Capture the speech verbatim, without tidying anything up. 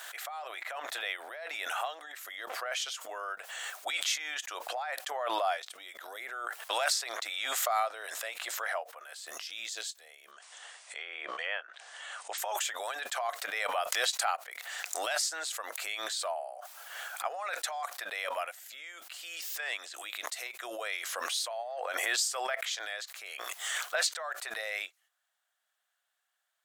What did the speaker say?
Father, we come today ready and hungry for your precious word. We choose to apply it to our lives to be a greater blessing to you, Father, and thank you for helping us. In Jesus' name, amen. Well, folks, we're going to talk today about this topic, lessons from King Saul. I want to talk today about a few key things that we can take away from Saul and his selection as king. Let's start today